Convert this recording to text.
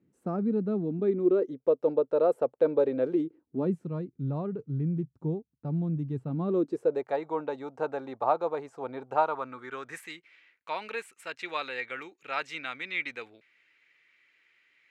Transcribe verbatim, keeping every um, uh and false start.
ಸಾವಿರದ ಒಂಬೈನೂರ ಇಪ್ಪತ್ತೊಂಬತ್ತರ ಸೆಪ್ಟೆಂಬರಿನಲ್ಲಿ viceroy lord Linlithgow ತಮ್ಮೊಂದಿಗೆ ಸಮಾಲೋಚಿಸದೆ ಕೈಗೊಂಡ ಯುದ್ಧದಲ್ಲಿ ಭಾಗವಹಿಸುವ ನಿರ್ಧಾರವನ್ನು ವಿರೋಧಿಸಿ ಕಾಂಗ್ರೆಸ್ ಸಚಿವಾಲಯಗಳು ರಾಜೀನಾಮೆ ನೀಡಿದವು.